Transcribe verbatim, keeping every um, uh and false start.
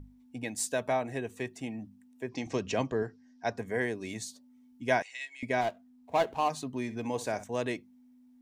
He can step out and hit a fifteen, fifteen-foot jumper at the very least. You got him. You got quite possibly the most athletic